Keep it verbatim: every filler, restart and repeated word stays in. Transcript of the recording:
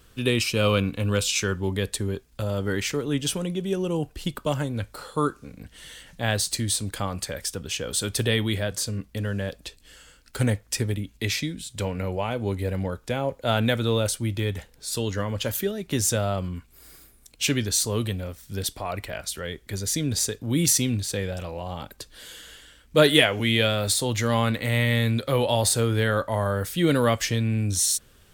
today's show, and, and rest assured we'll get to it uh, very shortly. Just want to give you a little peek behind the curtain as to some context of the show. So today we had some internet connectivity issues. Don't know why. We'll get them worked out. Uh, nevertheless, we did soldier on, which I feel like is um should be the slogan of this podcast, right? Because I seem to say we seem to say that a lot. But yeah, we uh, soldier on, and oh, also there are a few interruptions